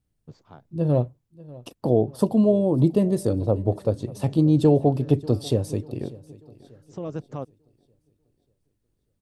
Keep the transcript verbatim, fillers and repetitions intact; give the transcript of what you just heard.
はい。だから、結構そこも利点ですよね、多分僕たち。先に情報をゲットしやすいっていう。それは絶対